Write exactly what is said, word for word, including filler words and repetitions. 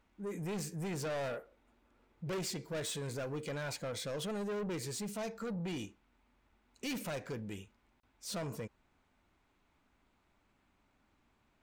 These these are basic questions that we can ask ourselves on a daily basis. If I could be, if I could be something,